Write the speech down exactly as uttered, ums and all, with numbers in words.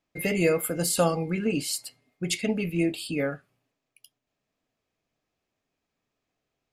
video for the song "Released", which can be viewed here.